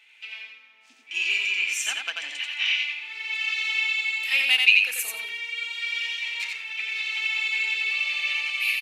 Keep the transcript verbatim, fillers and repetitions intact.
धीरे धीरे सब बदल जाता है। भाई मैं बेकसूर हूँ।